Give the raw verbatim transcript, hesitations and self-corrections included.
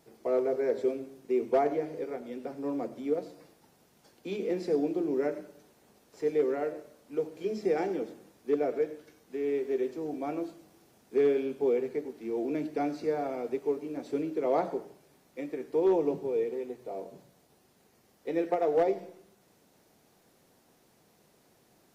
para la redacción de varias herramientas normativas y, en segundo lugar, celebrar los quince años de la Red de Derechos Humanos del Poder Ejecutivo, una instancia de coordinación y trabajo entre todos los poderes del Estado. En el Paraguay